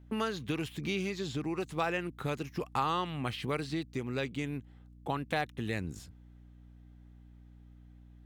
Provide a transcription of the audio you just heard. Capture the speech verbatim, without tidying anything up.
منٛز دُرستگی ہٕنٛز ضروٗرت والٮ۪ن خٲطرٕ چھُ عام مشوَرٕ زِ تِم لٲگِنۍ کانٹیکٹ لینز۔